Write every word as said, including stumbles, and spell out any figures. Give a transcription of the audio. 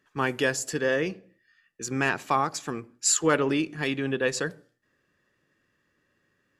My guest today is Matt Fox from Sweat Elite. How you doing today, sir?